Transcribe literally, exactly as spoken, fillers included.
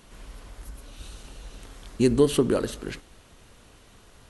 ये दो सौ बयालीस प्रश्न।